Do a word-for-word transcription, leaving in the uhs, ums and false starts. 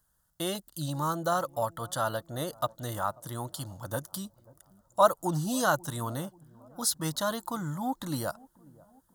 एक ईमानदार ऑटो चालक ने अपने यात्रियों की मदद की और उन्हीं यात्रियों ने उस बेचारे को लूट लिया।